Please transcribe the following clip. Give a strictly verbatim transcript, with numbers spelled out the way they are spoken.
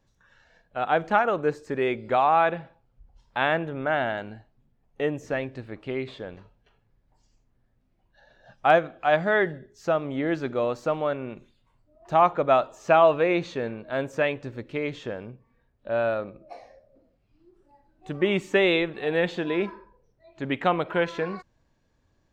Uh, I've titled this today, God and Man in Sanctification. I've I heard some years ago someone talk about salvation and sanctification. Um, to be saved initially, to become a Christian,